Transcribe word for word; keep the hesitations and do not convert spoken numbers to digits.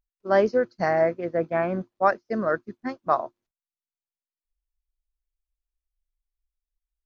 Laser tag is a game quite similar to paintball.